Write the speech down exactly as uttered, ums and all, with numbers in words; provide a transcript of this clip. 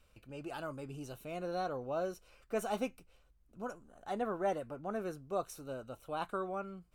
Like maybe, I don't know, maybe he's a fan of that or was. Because I think, one, I never read it, but one of his books, the, the Thwacker one,